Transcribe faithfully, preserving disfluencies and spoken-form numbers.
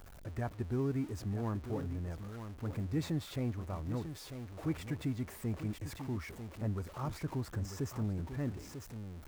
Adaptability is more important than ever. When conditions change without notice, quick strategic thinking is crucial. And with obstacles consistently impending,